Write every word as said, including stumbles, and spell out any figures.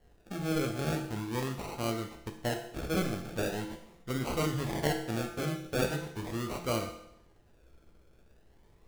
When the sun has set and it then that is the start.